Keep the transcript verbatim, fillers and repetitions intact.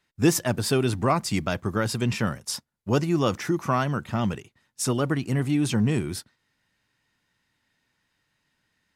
This episode is brought to you by Progressive Insurance. Whether you love true crime or comedy, celebrity interviews or news,